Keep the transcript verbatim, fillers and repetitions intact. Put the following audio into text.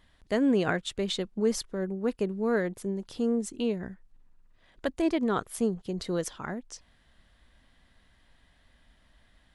Then the archbishop whispered wicked words in the king's ear, but they did not sink into his heart.